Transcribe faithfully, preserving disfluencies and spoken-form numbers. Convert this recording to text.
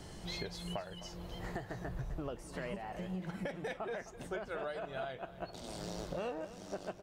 She just farts. Look straight at it. Looks her right in the eye.